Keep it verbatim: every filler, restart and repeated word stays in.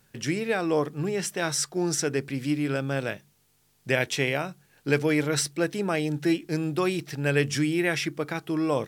Nelegiuirea lor nu este ascunsă de privirile mele. De aceea le voi răsplăti mai întâi îndoit nelegiuirea și păcatul lor.